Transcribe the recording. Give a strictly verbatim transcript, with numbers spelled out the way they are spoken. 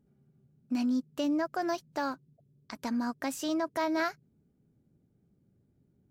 何言ってんのこの人。頭おかしいのかな。